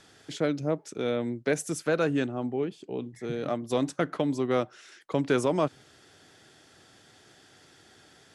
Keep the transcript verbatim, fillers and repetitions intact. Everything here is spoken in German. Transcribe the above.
geschaltet habt. Ähm, bestes Wetter hier in Hamburg und äh, am Sonntag kommt sogar kommt der Sommer.